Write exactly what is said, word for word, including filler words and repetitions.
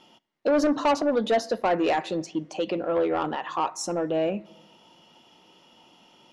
It was impossible to justify the actions he'd taken earlier on that hot summer day.